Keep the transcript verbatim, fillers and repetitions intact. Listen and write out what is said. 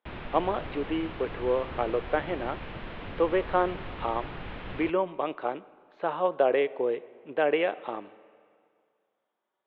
ᱟᱢᱟᱜ ᱡᱩᱫᱤ ᱯᱟᱹᱴᱷᱩᱣᱟᱹ ᱦᱟᱞᱚᱛ ᱛᱟᱦᱮᱱᱟ ᱛᱚᱵᱮ ᱠᱷᱟᱱ ᱟᱢ ᱵᱤᱞᱚᱢ ᱵᱟᱝᱠᱷᱟᱱ ᱥᱟᱦᱟᱣ ᱫᱟᱲᱮ ᱠᱚᱭ ᱫᱟᱲᱮᱭᱟᱜ ᱟᱢ ᱾